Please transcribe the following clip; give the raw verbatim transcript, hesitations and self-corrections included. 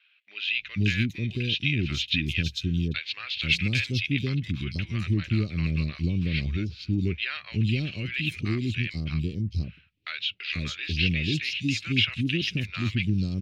Musik und, Musik der, und der Modestil fasziniert. fasziniert. Als Masterstudent, Als Masterstudent die Debattenkultur an meiner Londoner Hochschule und ja auch die fröhlichen Abende im Pub. Als Journalist, Als Journalist schließlich die wirtschaftliche Dynamik